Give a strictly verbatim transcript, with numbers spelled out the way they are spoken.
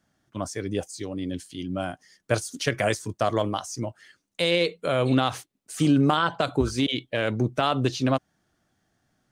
una serie di azioni nel film per cercare di sfruttarlo al massimo. È uh, una f- filmata così, uh, butade cinematografica